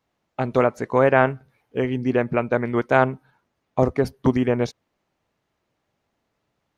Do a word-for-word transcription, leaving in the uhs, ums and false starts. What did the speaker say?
Antolatzeko eran, egin diren planteamenduetan, aurkeztu diren eszenatokian.